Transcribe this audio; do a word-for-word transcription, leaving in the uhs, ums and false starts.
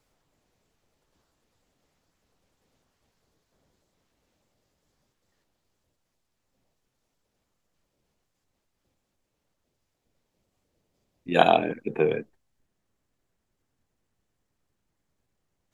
Ya evet evet.